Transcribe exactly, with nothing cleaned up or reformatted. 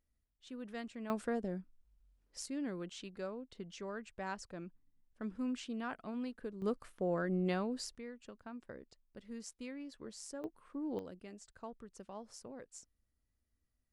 She would venture no further. Sooner would she go to George Bascom, from whom she not only could look for no spiritual comfort, but whose theories were so cruel against culprits of all sorts.